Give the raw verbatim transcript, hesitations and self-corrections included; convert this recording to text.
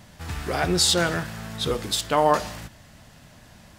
right in the center so it can start